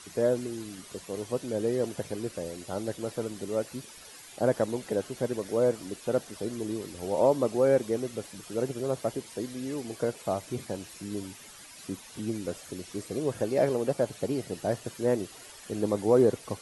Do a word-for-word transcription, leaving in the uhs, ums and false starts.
بتعمل تصرفات ماليه متخلفه. يعني انت عندك مثلا دلوقتي انا كان ممكن اشوف هاري ماجواير متشرى ب تسعين مليون. هو اه ماجواير جامد، بس مش لدرجه ان انا ادفع فيه تسعين مليون. ممكن ادفع فيه خمسين ستين بس مش تسعين واخليه اغلى مدافع في التاريخ. انت عايز تقنعني ان ماجواير